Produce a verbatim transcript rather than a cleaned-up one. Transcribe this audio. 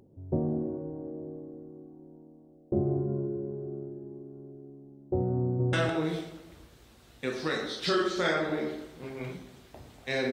Family and friends, church family, mm-hmm. and